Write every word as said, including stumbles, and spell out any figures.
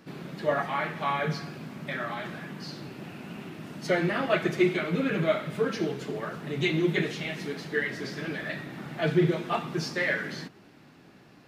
to our iPods and our iMacs. So I'd now like to take you on a little bit of a virtual tour, and again, you'll get a chance to experience this in a minute, as we go up the stairs